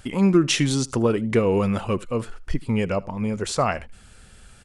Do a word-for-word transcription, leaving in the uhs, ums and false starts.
The angler chooses to let it go in the hope of picking it up on the other side.